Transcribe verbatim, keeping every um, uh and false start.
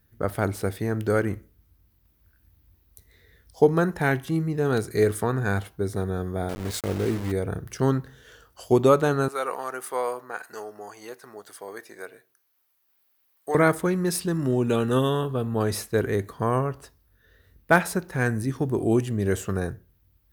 و فلسفی هم داریم. خب من ترجیح میدم از عرفان حرف بزنم و مثالایی بیارم، چون خدا در نظر عارفا معنا و ماهیت متفاوتی داره. عرفایی مثل مولانا و مایستر اکهارت بحث تنزیه رو به اوج میرسونن